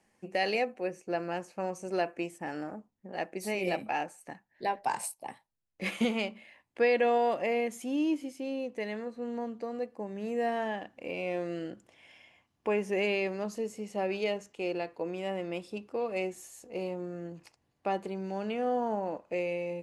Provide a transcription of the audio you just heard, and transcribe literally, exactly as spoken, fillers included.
Italia, pues la más famosa es la pizza, ¿no? La pizza y la Sí, pasta. la pasta. Pero eh, sí, sí, sí, tenemos un montón de comida. Em, pues eh, no sé si sabías que la comida de México es em, patrimonio eh,